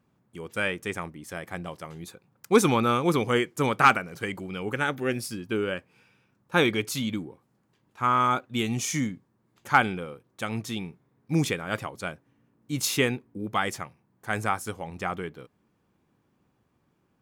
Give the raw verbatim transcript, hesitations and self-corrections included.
有在这场比赛看到张育成。为什么呢？为什么会这么大胆的推估呢？我跟他不认识，对不对？他有一个记录，他连续看了将近目前啊要挑战一千五百场堪萨斯皇家队的